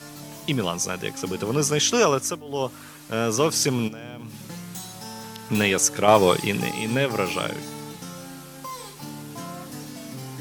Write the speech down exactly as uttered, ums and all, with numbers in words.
І Мілан знайде, як забити. Вони знайшли, але це було е, зовсім не, не яскраво і не, і не вражають.